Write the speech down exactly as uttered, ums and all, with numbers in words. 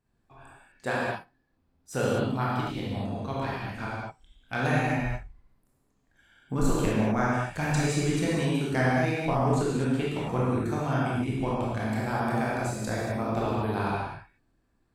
จะเสริมความคิดเห็นของผมเข้าไปนะครับอันแรกผมก็เขียนบอกว่าการใช้ชีวิตเช่นนี้คือการให้ความรู้สึกนึกคิดของคนอื่นเข้ามามีอิทธิพลต่อการกระทำและการตัดสินใจของเราตลอดเวลา